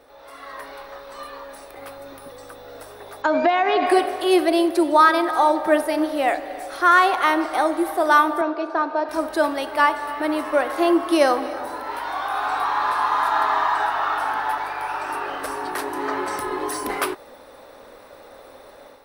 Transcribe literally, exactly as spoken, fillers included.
A very good evening to one and all present here. Hi, I'm L D Salam from Kaisampa Thokchom Laikai, Manipur. Thank you.